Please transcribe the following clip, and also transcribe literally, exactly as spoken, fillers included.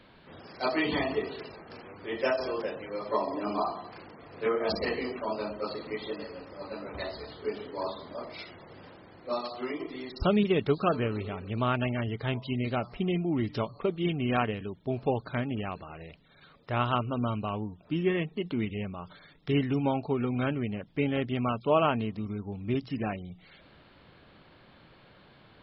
apprehended. It does show that they were from Myanmar. They were escaping from the persecution in the northern Caucasus, which was much. ဖမ်းမိတဲ့ဒုက္ခသည်တွေဟာမြန်မာနိုင်ငံရခိုင်ပြည်နယ်ကဖိနှိပ်မှုတွေကြောင့်ထွက်ပြေးနေရတယ်လို့ပုံဖော်ခံနေရပါတယ်။ဒါဟာမမှန်ပါဘူး။ပြီးခဲ့တဲ့နှစ်တွေထဲမှာဒီလူမောင်ခိုလုပ်ငန်းတွေနဲ့ပင်လယ်ပြင်မှာသွားလာနေသူတွေကိုမေးကြည့်လိုက်ရင်